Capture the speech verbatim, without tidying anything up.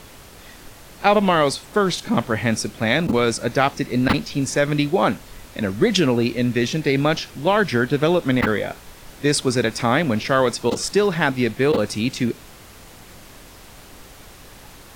Albemarle's first comprehensive plan was adopted in nineteen seventy-one and originally envisioned a much larger development area. This was at a time when Charlottesville still had the ability to